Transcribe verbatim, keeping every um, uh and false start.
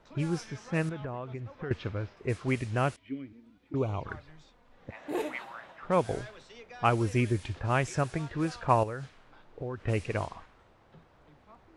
He was to send the dog in search of us if we did not join him in two hours. And if we were in trouble, I was either to tie something to his collar or take it off.